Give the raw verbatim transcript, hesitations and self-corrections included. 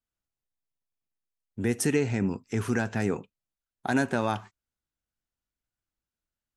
ベツレヘム・エフラタよ。あなたは